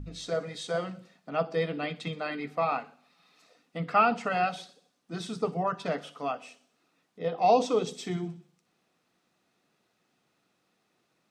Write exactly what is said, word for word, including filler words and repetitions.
nineteen seventy-seven and updated nineteen ninety-five. In contrast, this is the Vortex clutch. It also has two